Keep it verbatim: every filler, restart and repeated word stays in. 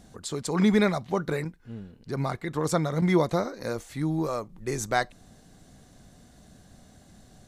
But so it's only been an upward trend. Hmm. जब market थोड़ा सा नरम भी हुआ था a few uh, days back.